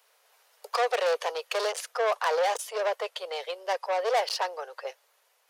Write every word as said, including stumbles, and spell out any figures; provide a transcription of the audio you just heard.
Kobre eta nikelezko aleazio batekin egindakoa dela esango nuke.